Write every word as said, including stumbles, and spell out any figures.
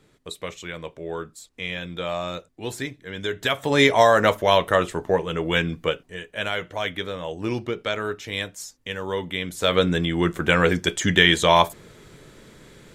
especially on the boards. And uh, we'll see. I mean, there definitely are enough wild cards for Portland to win, but it, and I would probably give them a little bit better chance in a road game seven than you would for Denver. I think the two days off